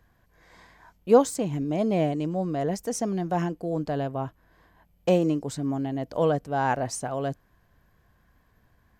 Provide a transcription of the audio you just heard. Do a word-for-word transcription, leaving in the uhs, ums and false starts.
Jos siihen menee, niin mun mielestä semmoinen vähän kuunteleva, ei niin kuin semmoinen, että olet väärässä, olet